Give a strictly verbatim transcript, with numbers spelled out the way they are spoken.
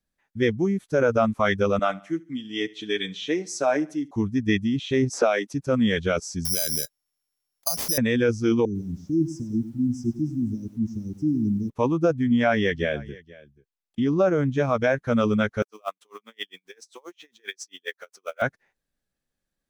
Ve bu iftiradan faydalanan Kürt milliyetçilerin Şeyh Said-i Kurdi dediği Şeyh Said'i tanıyacağız sizlerle. Aslen Elazığlı olan Şeyh Said bin sekiz yüz altmış altı yılında Palu'da dünyaya geldi. Yıllar önce haber kanalına katılan torunu elinde soğuk şeceresiyle katılarak,